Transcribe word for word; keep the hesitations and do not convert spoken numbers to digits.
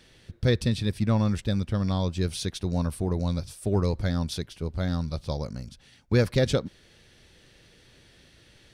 Pay attention if you don't understand the terminology of six to one or four to one. That's four to a pound, six to a pound. That's all that means. We have ketchup.